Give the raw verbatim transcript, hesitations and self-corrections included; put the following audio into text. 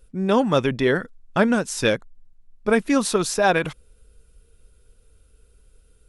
No, mother dear, I'm not sick, but I feel so sad at